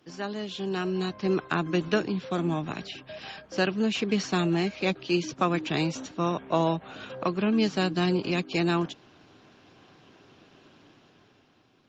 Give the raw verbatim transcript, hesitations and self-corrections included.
Zależy nam na tym, aby doinformować zarówno siebie samych, jak i społeczeństwo o ogromie zadań, jakie nauczyciele